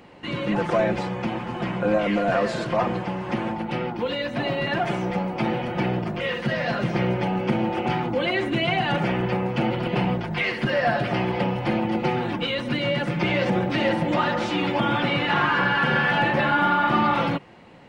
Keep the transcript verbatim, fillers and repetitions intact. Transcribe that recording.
the plants, and then the house is bombed. What is this? Is this? What is this? Is this? Is this? Is this what you wanted? I